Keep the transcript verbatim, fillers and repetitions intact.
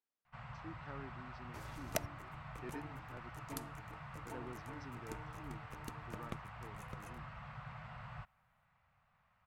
Two carried using a cube. They didn't have a clue that I was using their cube to write the code for me.